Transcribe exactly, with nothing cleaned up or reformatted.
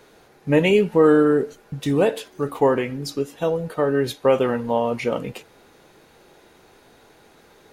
Many were duet recordings with Helen Carter's brother-in-law, Johnny Cash.